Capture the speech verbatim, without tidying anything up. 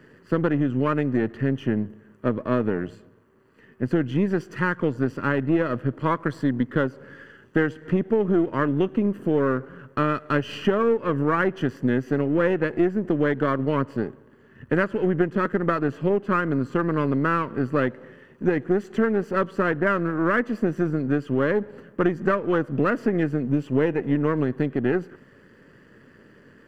somebody who's wanting the attention of others. And so Jesus tackles this idea of hypocrisy because there's people who are looking for uh, a show of righteousness in a way that isn't the way God wants it. And that's what we've been talking about this whole time in the Sermon on the Mount, is like, like let's turn this upside down. Righteousness isn't this way, but he's dealt with blessing isn't this way that you normally think it is.